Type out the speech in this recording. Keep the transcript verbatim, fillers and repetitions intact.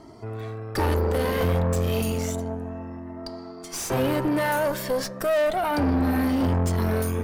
Got that taste. To say it now feels good on my tongue.